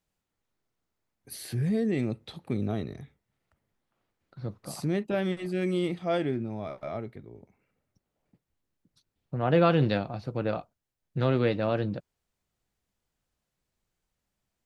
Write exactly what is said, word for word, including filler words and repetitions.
スウェーデンは特にないね。そっか。冷たい水に入るのはあるけど、そのあれがあるんだよ、あそこでは。ノルウェーではあるんだよ。